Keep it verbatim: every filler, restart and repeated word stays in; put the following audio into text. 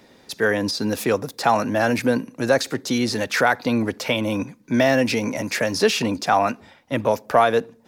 experience in the field of talent management with expertise in attracting, retaining, managing, and transitioning talent in both private